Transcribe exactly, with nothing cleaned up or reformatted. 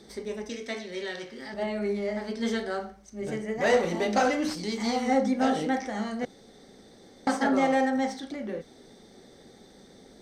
C'est bien quand il est arrivé là avec, avec, ben oui, euh, avec le jeune homme. Mais ben, c'est ouais, oui, mais parlez aussi, les dit. Euh, dimanche allez. Matin. On est à la messe toutes les deux.